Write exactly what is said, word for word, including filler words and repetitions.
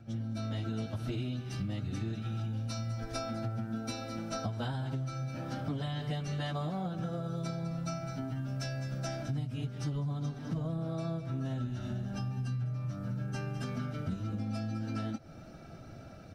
Megöl a fény, megőri a vágyom, a lelkembe marad. Neki rohanok vad merül.